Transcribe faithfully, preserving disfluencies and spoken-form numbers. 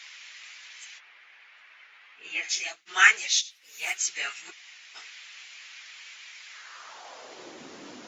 Если обманешь, я тебя вы...